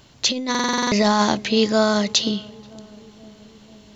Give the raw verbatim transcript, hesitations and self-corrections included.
Tina za Pigati.